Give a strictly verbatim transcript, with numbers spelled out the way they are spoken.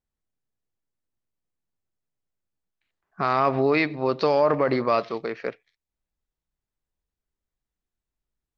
हाँ वो ही, वो तो और बड़ी बात हो गई फिर।